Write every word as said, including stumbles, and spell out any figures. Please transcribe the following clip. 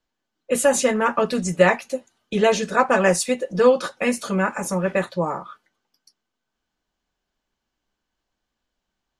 Essentiellement autodidacte, il ajoutera par la suite d'autres instruments à son répertoire.